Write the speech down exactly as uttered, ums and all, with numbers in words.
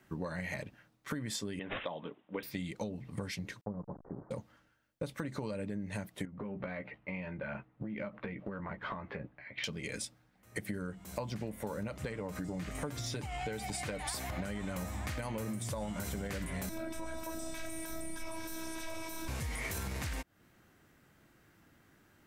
where I had previously installed it with the old version two point oh. So that's pretty cool that I didn't have to go back and uh, re-update where my content actually is. If you're eligible for an update or if you're going to purchase it, there's the steps. Now you know. Download them, install them, activate them, and